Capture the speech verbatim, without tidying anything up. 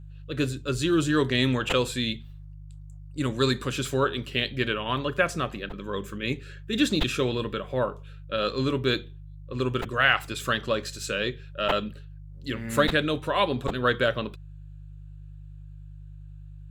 like a, a zero zero game where Chelsea, you know, really pushes for it and can't get it on. Like, that's not the end of the road for me. They just need to show a little bit of heart, uh, a little bit, a little bit of graft, as Frank likes to say. Um, you know, mm. Frank had no problem putting it right back on the